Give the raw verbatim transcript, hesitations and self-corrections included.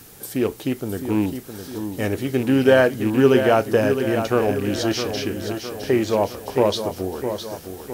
feel, keeping the groove. And if you can do that, you really got that internal musicianship that pays off across the board.